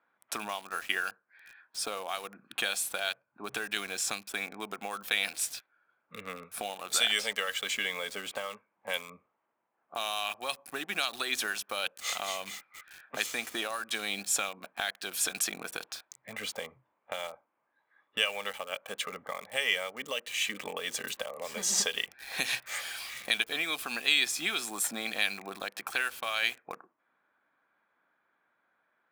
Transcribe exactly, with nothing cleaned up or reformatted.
thermometer here. So I would guess that what they're doing is something a little bit more advanced mm-hmm. form of so that. So do you think they're actually shooting lasers down? And uh, well, maybe not lasers, but um, I think they are doing some active sensing with it. Interesting. Uh, yeah, I wonder how that pitch would have gone. Hey, uh, we'd like to shoot lasers down on this city. And if anyone from an A S U is listening and would like to clarify what